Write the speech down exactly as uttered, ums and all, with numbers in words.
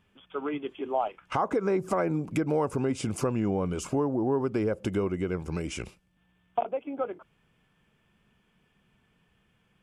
to read if you'd like. How can they find get more information from you on this? Where where would they have to go to get information? Uh, they can go to